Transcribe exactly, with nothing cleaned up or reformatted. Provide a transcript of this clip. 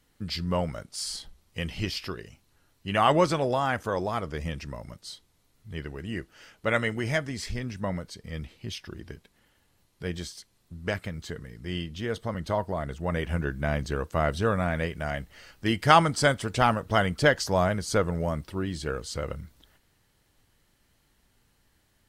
moments in history. You know, I wasn't alive for a lot of the hinge moments, neither with you. But I mean, we have these hinge moments in history that they just beckon to me. The G S Plumbing talk line is one eight hundred nine oh five oh nine eight nine. The Common Sense Retirement Planning text line is seven one three oh seven.